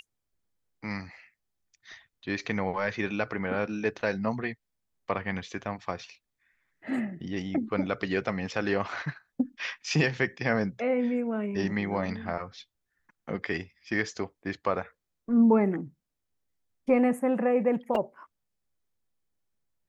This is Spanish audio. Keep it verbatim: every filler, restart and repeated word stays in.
Mm, yo es que no voy a decir la primera letra del nombre para que no esté tan fácil. Y, y con el apellido también salió. Sí, efectivamente. Amy Amy Winehouse. Winehouse. Ok, sigues tú, dispara. Bueno, ¿quién es el rey del pop?